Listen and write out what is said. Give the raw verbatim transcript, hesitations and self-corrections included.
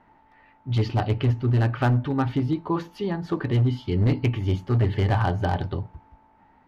Ĝis la ekesto de la kvantuma fiziko scienco kredis je ne-ekzisto de vera hazardo.